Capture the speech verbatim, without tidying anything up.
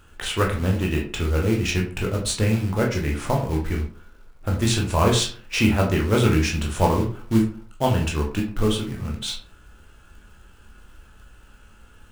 recommended it to her ladyship to abstain gradually from opium, and this advice she had the resolution to follow with uninterrupted perseverance.